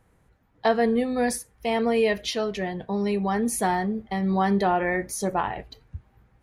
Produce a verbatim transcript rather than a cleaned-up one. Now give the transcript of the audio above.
Of a numerous family of children, only one son and one daughter survived.